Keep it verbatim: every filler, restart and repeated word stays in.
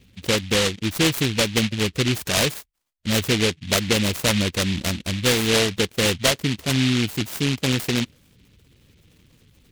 He said, uh, he says since back then people were pretty scarce. And I said that back then I sound like I'm, I'm, I'm very old, but uh, back in twenty sixteen, twenty seventeen,